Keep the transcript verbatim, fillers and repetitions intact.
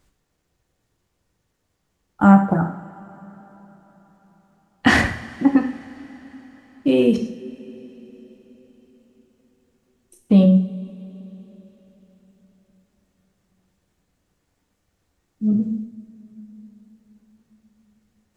Ah, tá. Ixi, sim. Uhum.